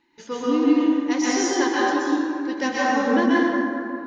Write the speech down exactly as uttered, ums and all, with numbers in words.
Formule, est-ce seule partie peut avoir main